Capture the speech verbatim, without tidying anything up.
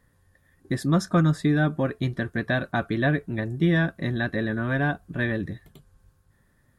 Es más conocida por interpretar a Pilar Gandía en la telenovela Rebelde.